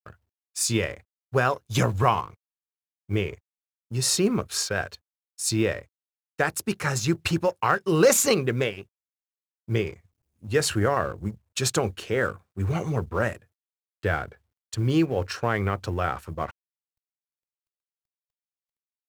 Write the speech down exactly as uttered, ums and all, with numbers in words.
C A. Well, you're wrong. Me. You seem upset. C A. That's because you people aren't listening to me. Me. Yes, we are. We just don't care. We want more bread. Dad. To me while trying not to laugh about